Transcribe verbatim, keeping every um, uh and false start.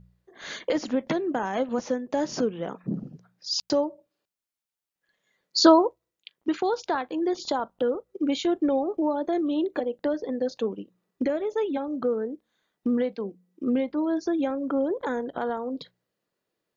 is written by Vasanta Surya. So, so before starting this chapter, we should know who are the main characters in the story. There is a young girl, Mridu. Mridu is a young girl and around